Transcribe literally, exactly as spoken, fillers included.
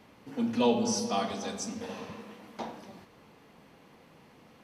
und Glaubensfrage setzen.